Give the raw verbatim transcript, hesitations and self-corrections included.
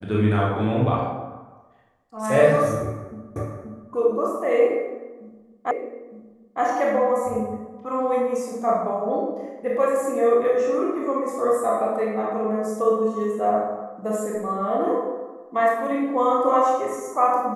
abdominal como lombar, Ah, eu certo? gos- go- gostei. Acho que é bom, assim, para o início tá bom. Depois, assim, eu, eu juro que vou me esforçar para treinar pelo menos todos os dias da, da semana. Mas por enquanto, eu acho que esses quatro